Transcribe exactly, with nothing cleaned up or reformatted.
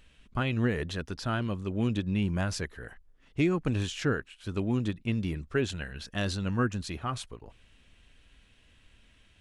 Pine Ridge at the time of the Wounded Knee Massacre. He opened his church to the wounded Indian prisoners as an emergency hospital.